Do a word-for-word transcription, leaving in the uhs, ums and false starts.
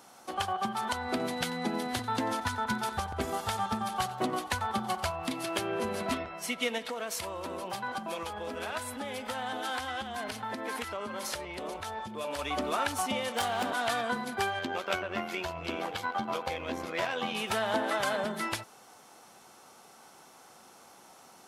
Si tienes corazón, no lo podrás negar, que fui tu adoración, tu amor y tu ansiedad. No trates de fingir lo que no es realidad.